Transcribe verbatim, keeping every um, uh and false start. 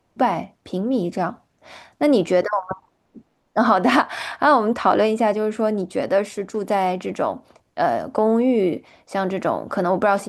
百平米这样。那你觉得我们，嗯好的，啊，我们讨论一下，就是说你觉得是住在这种呃公寓，像这种可能我不知道新